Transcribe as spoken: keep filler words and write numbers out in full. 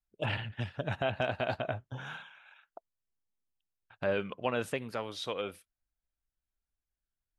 Um, one of the things I was sort of